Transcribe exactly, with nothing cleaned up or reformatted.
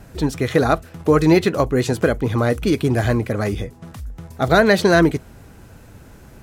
के खिलाफ coordinated operations पर अपनी हिमायत की यकीन दहानी करवाई है। अफगान नेशनल आर्मी की